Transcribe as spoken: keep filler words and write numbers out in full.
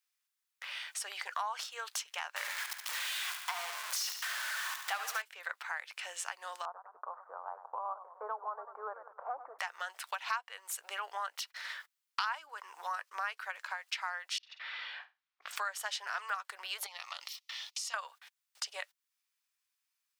So you can all heal together. And that was my favorite part, because I know a lot of people feel like, well, if they don't want to do it or they can't do it that month, what happens? They don't want, I wouldn't want my credit card charged for a session I'm not going to be using that month. So to get